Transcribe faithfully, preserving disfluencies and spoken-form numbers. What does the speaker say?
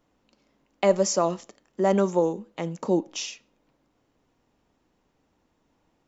Eversoft Lenovo and Coach